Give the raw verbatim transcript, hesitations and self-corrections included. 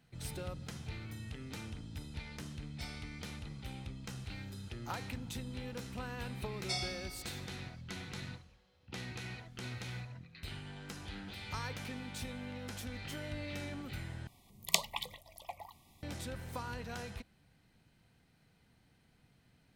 Mixed up. I continue to plan for the best. I continue to dream. To fight, I